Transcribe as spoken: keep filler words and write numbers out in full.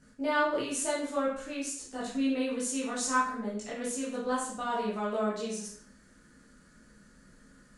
Now will you send for a priest, that we may receive our sacrament and receive the blessed body of our Lord Jesus